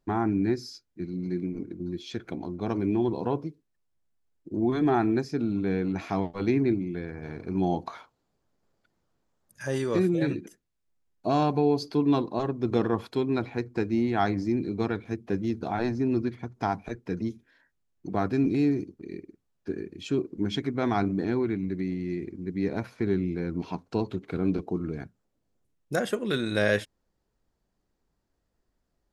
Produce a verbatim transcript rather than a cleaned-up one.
مع الناس اللي, اللي الشركة مأجرة منهم الأراضي، ومع الناس اللي اللي حوالين ال- المواقع. ايوه ال... فهمت. اه بوظتوا لنا الأرض، جرفتوا لنا الحتة دي، عايزين إيجار الحتة دي، عايزين نضيف حتة على الحتة دي. وبعدين إيه إيه، ت- شو مشاكل بقى مع المقاول اللي بي... اللي بيقفل المحطات والكلام ده كله يعني. لا شغل